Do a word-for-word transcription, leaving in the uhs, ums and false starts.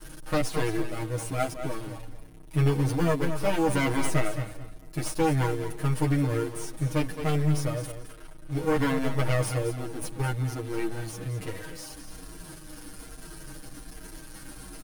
frustrated by this last blow, and it was well that Clay was at his side, to stay her with comforting words and take upon himself the ordering of the household with its burdens of labors and cares.